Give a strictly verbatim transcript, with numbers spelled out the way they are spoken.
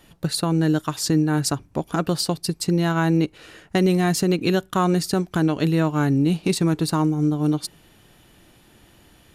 qissornaleqarsinnaasarpoq apersortitsiniaraanni aningaasanik ileqqaarnissam qanor ilioraanni isumatusaarnarneruners